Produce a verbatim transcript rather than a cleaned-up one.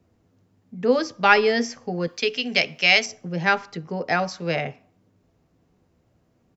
those buyers who were taking that gas will have to go elsewhere